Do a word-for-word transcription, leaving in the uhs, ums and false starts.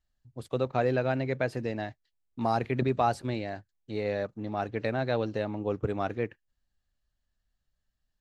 उसको तो खाली लगाने के पैसे देना है। मार्केट भी पास में ही है। ये अपनी मार्केट है ना, क्या बोलते हैं, मंगोलपुरी मार्केट।